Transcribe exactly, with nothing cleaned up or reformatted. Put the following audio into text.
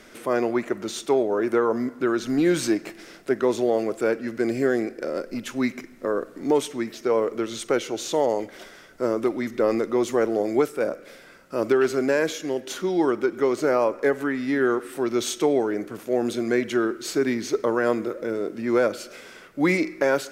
Final week of the story. There are there is music that goes along with that. You've been hearing uh, each week, or most weeks, there, there's a special song uh, that we've done that goes right along with that. Uh, there is a national tour that goes out every year for the story and performs in major cities around uh, the U S We asked